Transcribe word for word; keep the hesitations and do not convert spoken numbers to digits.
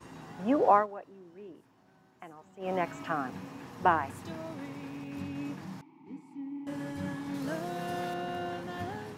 You are what you read, and I'll see you next time. Bye.